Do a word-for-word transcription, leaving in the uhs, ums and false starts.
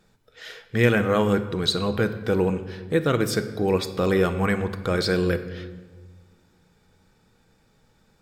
Mielen rauhoittumisen opettelun ei tarvitse kuulostaa liian monimutkaiselle